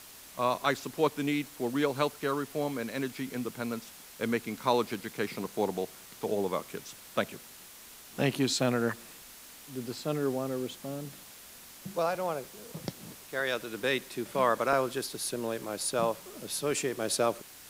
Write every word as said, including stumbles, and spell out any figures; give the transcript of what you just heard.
Uh, I support the need for real health care reform and energy independence and making college education affordable to all of our kids. Thank you. Thank you, Senator. Did the Senator want to respond? Well, I don't want to carry out the debate too far, but I will just assimilate myself, associate myself